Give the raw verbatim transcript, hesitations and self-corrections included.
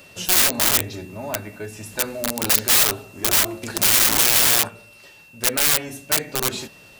așa mai rigid, nu? Adică sistemul legal era un pic mai de n-ai inspectorul și